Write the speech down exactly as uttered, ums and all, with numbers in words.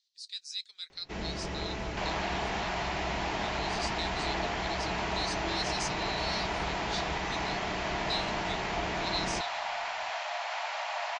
Isso quer dizer que o mercado está estável, nós estamos em recuperação do preço, mas essa leve tímida tem uma variação.